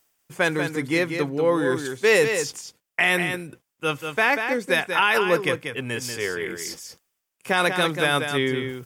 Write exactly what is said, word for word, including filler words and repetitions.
defenders, defenders to give, to give the Warriors, Warriors fits, fits, and, and the, the factors, factors that, that I look at in this series kind of comes, comes down, down to